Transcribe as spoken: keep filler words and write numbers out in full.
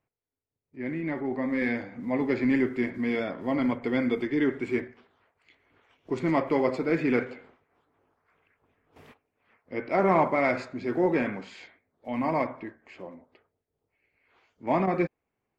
Ja nii nagu ka meie, ma lugesin hiljuti meie vanemate vendade kirjutisi, kus nemad toovad seda esile, et, et ärapäästmise kogemus on alati üks olnud. Vanades